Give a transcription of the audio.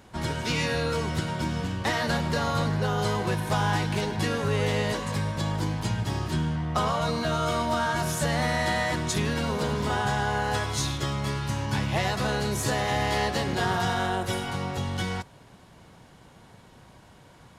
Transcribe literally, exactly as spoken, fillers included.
with you, and I don't know if I can do it. Oh no, I've said too much, I haven't said enough.